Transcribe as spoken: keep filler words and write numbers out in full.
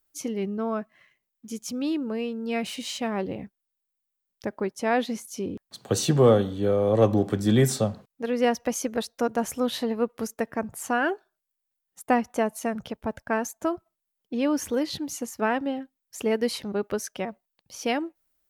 но детьми мы не ощущали такой тяжести. Спасибо, я рад был поделиться. Друзья, спасибо, что дослушали выпуск до конца. Ставьте оценки подкасту и услышимся с вами в следующем выпуске. Всем